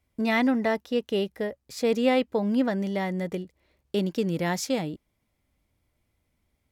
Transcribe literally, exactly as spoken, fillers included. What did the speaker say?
ഞാൻ ഉണ്ടാക്കിയ കേക്ക് ശരിയായി പൊങ്ങി വന്നില്ല എന്നതിൽ എനിക്ക് നിരാശയായി.